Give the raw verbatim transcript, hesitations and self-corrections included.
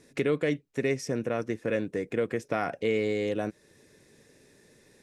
Creo que hay tres entradas diferentes. Creo que está eh, la